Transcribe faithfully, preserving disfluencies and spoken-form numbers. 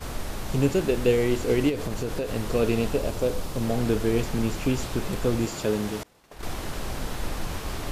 He noted that there is already a concerted and coordinated effort among the various ministries to tackle these challenges.